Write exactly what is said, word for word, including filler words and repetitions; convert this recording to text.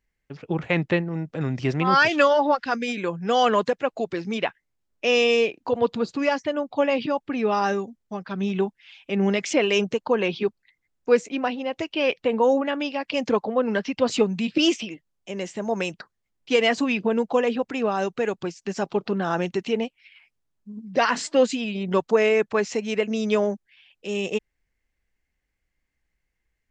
urgente en un, en un diez Ay, minutos. no, Juan Camilo, no, no te preocupes. Mira, eh, como tú estudiaste en un colegio privado, Juan Camilo, en un excelente colegio, pues imagínate que tengo una amiga que entró como en una situación difícil en este momento. Tiene a su hijo en un colegio privado, pero pues desafortunadamente tiene gastos y no puede pues seguir el niño eh,